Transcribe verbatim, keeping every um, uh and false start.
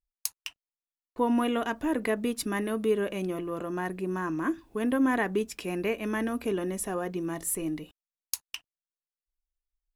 Kuom welo apar gabich mane obiro e nyoluoro margi mama, wendo mar abich kende emane okelone sawadi mar sende.